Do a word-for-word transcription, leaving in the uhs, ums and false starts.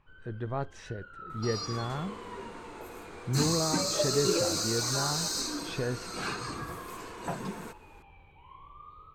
dvacet jedna nula šedesát jedna šest